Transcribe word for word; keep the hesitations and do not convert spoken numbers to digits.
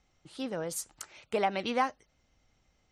es que la medida